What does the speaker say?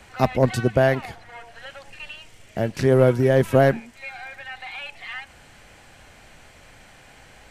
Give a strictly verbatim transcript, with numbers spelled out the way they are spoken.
up onto the bank and clear over the A-frame.